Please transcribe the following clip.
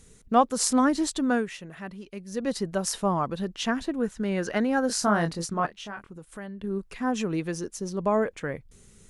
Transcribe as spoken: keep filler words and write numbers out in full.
Not the slightest emotion had he exhibited thus far, but had chatted with me as any other scientist might chat with a friend who casually visits his laboratory.